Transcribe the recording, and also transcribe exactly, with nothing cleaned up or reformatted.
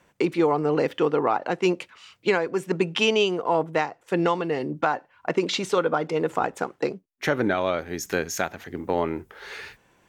if you're on the left or the right. I think, you know, it was the beginning of that phenomenon, but I think she sort of identified something. Trevor Noah, who's the South African-born